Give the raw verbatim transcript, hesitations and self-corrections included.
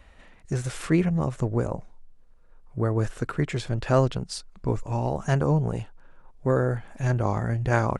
is the freedom of the will, wherewith the creatures of intelligence, both all and only, were and are endowed.